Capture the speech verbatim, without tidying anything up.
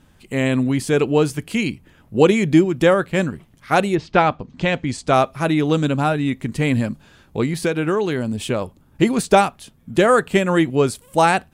and we said it was the key. What do you do with Derrick Henry? How do you stop him? Can't be stopped. How do you limit him? How do you contain him? Well, you said it earlier in the show. He was stopped. Derrick Henry was flat